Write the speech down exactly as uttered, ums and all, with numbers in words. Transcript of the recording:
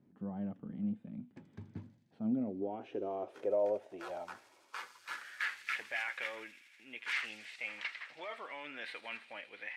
dried up or anything. So I'm going to wash it off, get all of the um, tobacco, nicotine stains. Whoever owned this at one point was a